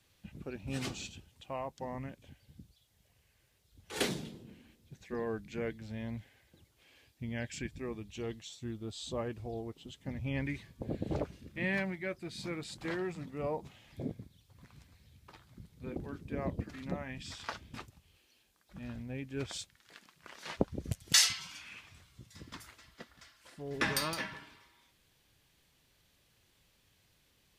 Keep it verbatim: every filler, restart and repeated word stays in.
put a hinged top on it to throw our jugs in. You can actually throw the jugs through this side hole, which is kind of handy. And we got this set of stairs we built that worked out pretty nice. And they just fold up.